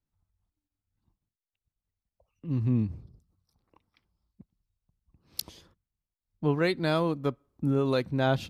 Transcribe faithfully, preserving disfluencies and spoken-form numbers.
Mm-hmm. Well, right now the the like Nash